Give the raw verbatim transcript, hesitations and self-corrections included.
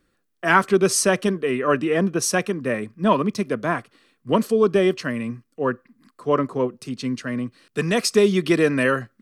After the second day, or at the end of the second day, no, let me take that back. One full day of training, or quote unquote teaching training. The next day you get in there,